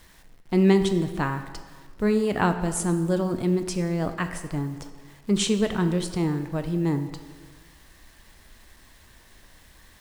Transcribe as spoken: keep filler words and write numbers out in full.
and mention the fact, bringing it up as some little immaterial accident, and she would understand what he meant.